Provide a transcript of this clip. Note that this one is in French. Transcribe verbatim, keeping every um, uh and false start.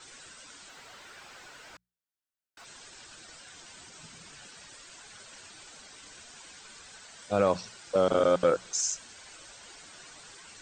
Alors, euh,